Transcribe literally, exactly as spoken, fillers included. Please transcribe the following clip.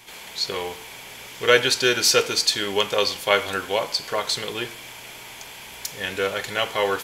So what I just did is set this to one thousand five hundred watts approximately, and uh, I can now power